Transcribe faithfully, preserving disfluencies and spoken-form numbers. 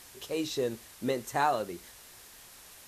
mentality.